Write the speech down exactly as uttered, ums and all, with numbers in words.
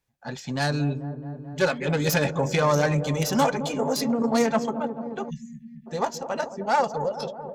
Al final, yo también no hubiese desconfiado de alguien que me dice, no, tranquilo, vos si no, no me voy a transformar. No, te vas a parar, te vas a parar.